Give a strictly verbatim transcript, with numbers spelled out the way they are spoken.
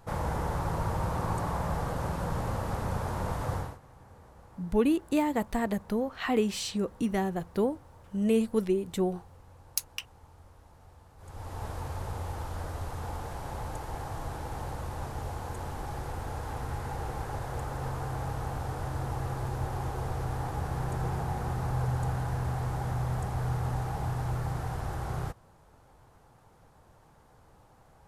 Mbũri ya gatandatũ harĩ icio ithathatũ nĩ gũthĩnjwo.